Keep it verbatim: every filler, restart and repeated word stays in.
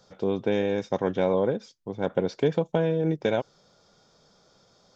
datos de desarrolladores. O sea, pero es que eso fue literal.